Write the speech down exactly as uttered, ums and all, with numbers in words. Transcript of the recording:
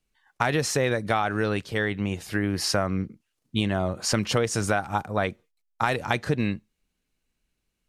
I just say that God really carried me through some, you know, some choices that I like, I, I couldn't,